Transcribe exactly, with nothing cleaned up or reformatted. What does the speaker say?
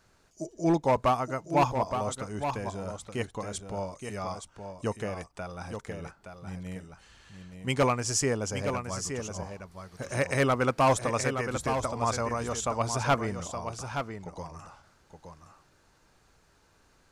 ulkoapäin aika vahva alostoyhteisö, Kiekko Espoo ja Jokerit tällä hetkellä. Niin, niin, niin, minkälainen se siellä se heidän vaikutus on? Heidän vaikutus He, heillä on vielä taustalla he, se tietysti, että oma seura on jossain vaiheessa hävinnyt kokonaan. kokonaan.